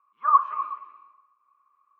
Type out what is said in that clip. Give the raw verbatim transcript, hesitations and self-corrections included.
Yoshi!